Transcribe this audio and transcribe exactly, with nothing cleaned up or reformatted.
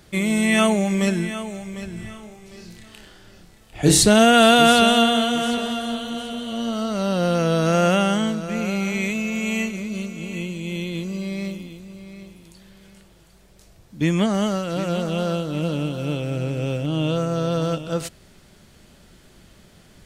يوم الحساب بما